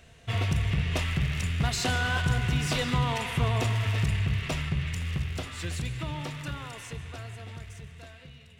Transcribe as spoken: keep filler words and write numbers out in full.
Machin, un dixième enfant. Je suis content, c'est pas à moi que c'est arrivé.